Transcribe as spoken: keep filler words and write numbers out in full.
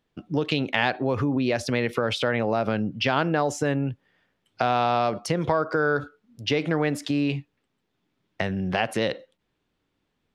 looking at who we estimated for our starting eleven, John Nelson, uh, Tim Parker, Jake Nerwinski, and that's it.